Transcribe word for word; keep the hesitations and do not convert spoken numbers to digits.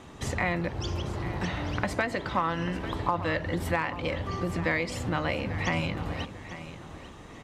And I suppose a con of it is that it was a very smelly paint.